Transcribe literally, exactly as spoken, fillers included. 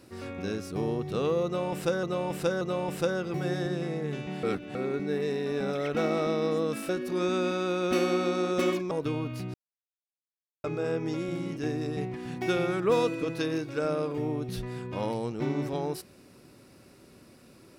des automnes d'enfer, d'enfer, d'enfermés, venez à la fête, en doute. La même idée, de l'autre côté de la route, en ouvrant